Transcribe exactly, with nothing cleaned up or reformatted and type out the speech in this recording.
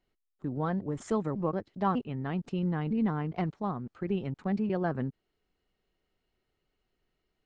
who won with Silver Bullet Die in nineteen ninety-nine and Plum Pretty in twenty eleven.